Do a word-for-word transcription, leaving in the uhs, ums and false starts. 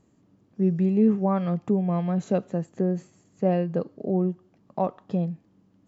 we believe one or two mama shops are still sell the old odd can